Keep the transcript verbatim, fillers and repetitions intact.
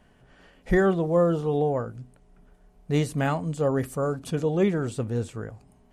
Hear the words of the Lord. These mountains are referred to the leaders of Israel.